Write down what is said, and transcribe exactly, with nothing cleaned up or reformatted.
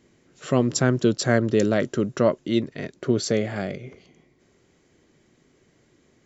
from time to time they like to drop in at to say hi